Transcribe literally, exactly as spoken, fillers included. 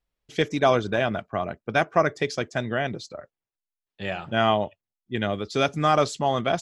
fifty dollars a day on that product, but that product takes like ten grand to start. Yeah. Now, you know, that, so that's not a small investment.